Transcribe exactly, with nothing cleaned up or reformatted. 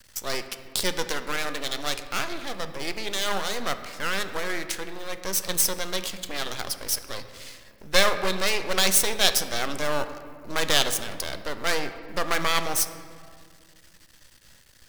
like, kid that they're grounding, and I'm like, I have a baby now, I am a parent, why are you treating me like this? And so then they kicked me out of the house, basically. They're, when they, when I say that to them, they're, my dad is now dead, but my, but my mom will,